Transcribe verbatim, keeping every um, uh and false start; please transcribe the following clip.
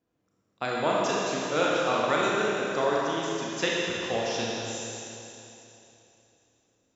I wanted to urge our relevant authorities to take precautions.